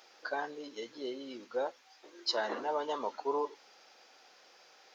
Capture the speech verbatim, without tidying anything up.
kandi yagiye yibwa cyane n'abanyamakuru